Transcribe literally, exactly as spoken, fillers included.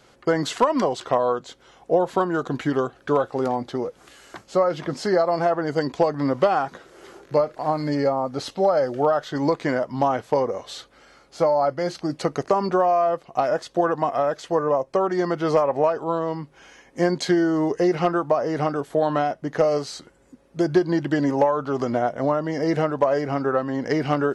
things from those cards or from your computer directly onto it. So as you can see, I don't have anything plugged in the back, but on the uh, display we're actually looking at my photos. So I basically took a thumb drive, I exported my I exported about thirty images out of Lightroom into eight hundred by eight hundred format, because it didn't need to be any larger than that. And when I mean eight hundred by eight hundred, I mean eight hundred